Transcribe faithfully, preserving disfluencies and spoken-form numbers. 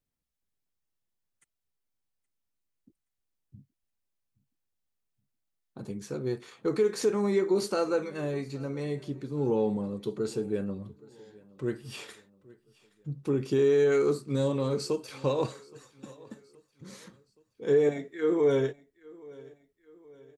Ah, tem que saber. Eu creio que você não ia gostar da, eh, de, na minha equipe no LoL, mano. Eu tô percebendo, mano. Porque, porque eu, não, não, eu sou troll. É, eu, é,